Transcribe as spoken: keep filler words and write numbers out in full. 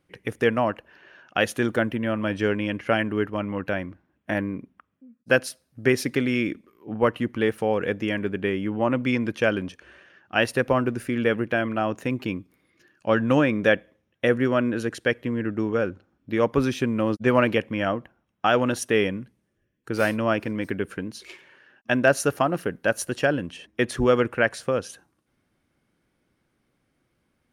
If they're not, I still continue on my journey and try and do it one more time. And that's basically what you play for at the end of the day. You want to be in the challenge. I step onto the field every time now thinking or knowing that everyone is expecting me to do well. The opposition knows they want to get me out. I want to stay in because I know I can make a difference. And that's the fun of it. That's the challenge. It's whoever cracks first.